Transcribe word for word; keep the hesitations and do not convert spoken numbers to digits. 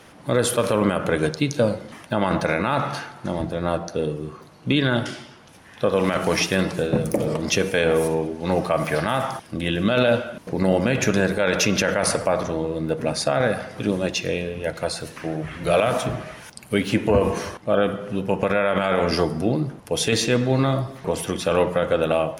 În rest, toată lumea pregătită, ne-am antrenat, ne-am antrenat bine, toată lumea conștient că începe un nou campionat, în ghilimele, cu nouă meciuri, dintre care cinci acasă, patru în deplasare. Primul meci e acasă cu Galațiul, o echipă care, după părerea mea, are un joc bun, posesie bună, construcția lor pleacă de la